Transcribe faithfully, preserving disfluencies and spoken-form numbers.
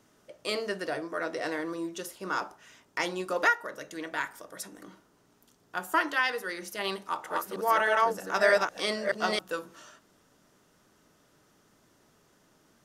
end of the diving board on the other end when you just came up, and you go backwards, like doing a backflip or something. A front dive is where you're standing up towards the water, towards the other end of the